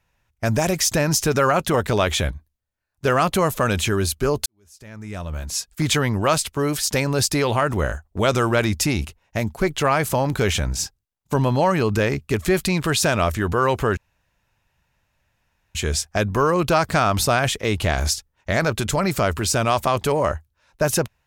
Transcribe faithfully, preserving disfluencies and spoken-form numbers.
And that extends to their outdoor collection. Their outdoor furniture is built to withstand the elements, featuring rust-proof stainless steel hardware, weather-ready teak, and quick-dry foam cushions. For Memorial Day, get fifteen percent off your Burrow purchase at burrow dot com slash acast and up to twenty-five percent off outdoor. That's up